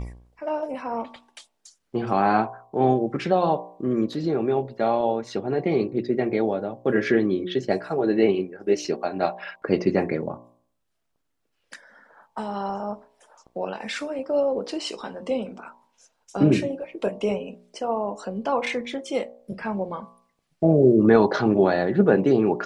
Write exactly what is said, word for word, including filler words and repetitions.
Hello， 你好。你好啊，嗯，我不知道，嗯你最近有没有比较喜欢的电影可以推荐给我的，或者是你之前看过的电影你特别喜欢的，可以推荐给我。啊、我来说一个我最喜欢的电影吧。呃，是一嗯，个日本电影，叫《横道世之介》，你看过吗？哦，没有看过哎，日本电影我